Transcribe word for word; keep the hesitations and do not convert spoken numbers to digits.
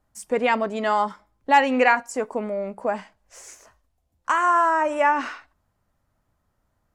Speriamo di no. La ringrazio comunque. Aia!